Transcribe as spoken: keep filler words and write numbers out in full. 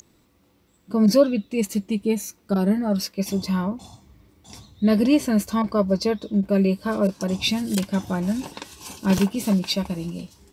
कमज़ोर वित्तीय स्थिति के कारण और उसके सुझाव, नगरीय संस्थाओं का बजट, उनका लेखा और परीक्षण, लेखा पालन आदि की समीक्षा करेंगे।